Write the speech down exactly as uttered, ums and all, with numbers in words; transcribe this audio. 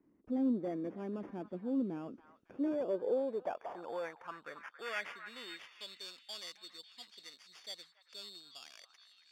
Claim then that I must have the whole amount, clear of all deduction or encumbrance, or I should lose from being honoured with your confidence instead of gaining by it.